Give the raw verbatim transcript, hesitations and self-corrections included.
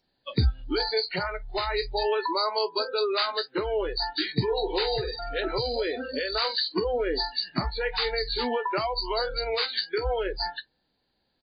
Listen's kinda quiet for his mama, but the llama doing. He's boo-hooing and hooing, and I'm screwing. I'm taking it to a dog version, what you doing?